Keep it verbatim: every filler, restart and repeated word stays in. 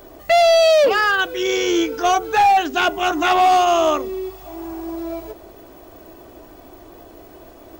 ¡Mami! ¡Contesta, por favor!